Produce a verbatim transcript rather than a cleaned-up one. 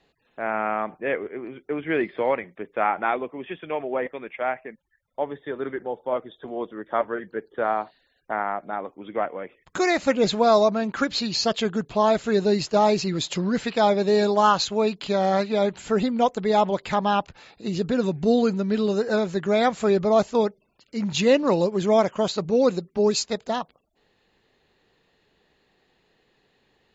um, yeah, it, it was it was really exciting. But uh, no, look, it was just a normal week on the track, and obviously a little bit more focused towards the recovery. But uh, uh, no, look, it was a great week. Good effort as well. I mean, Cripsy's such a good player for you these days. He was terrific over there last week. Uh, you know, for him not to be able to come up, he's a bit of a bull in the middle of the, of the ground for you. But I thought, in general, it was right across the board that boys stepped up.